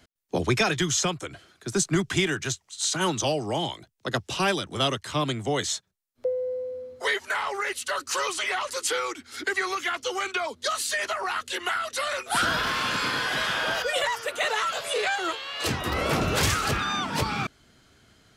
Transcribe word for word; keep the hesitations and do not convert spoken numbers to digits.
Well, we gotta do something, because this new Peter just sounds all wrong, like a pilot without a calming voice. We've now reached our cruising altitude! If you look out the window, you'll see the Rocky Mountains! We have to get out of here!